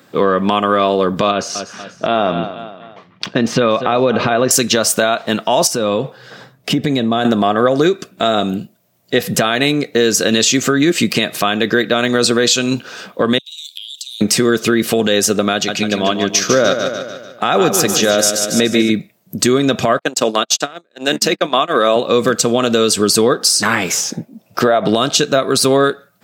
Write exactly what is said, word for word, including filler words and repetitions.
or a monorail or bus. Um, and so I would highly suggest that. And also keeping in mind the monorail loop. Um, if dining is an issue for you, if you can't find a great dining reservation, or maybe two or three full days of the Magic Kingdom on your trip, I would suggest maybe doing the park until lunchtime and then take a monorail over to one of those resorts. Nice. Grab lunch at that resort,